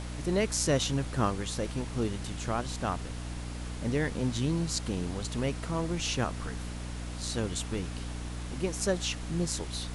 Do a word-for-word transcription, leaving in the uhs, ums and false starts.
At the next session of Congress, they concluded to try to stop it, and their ingenious scheme was to make Congress shotproof, so to speak, against such missiles.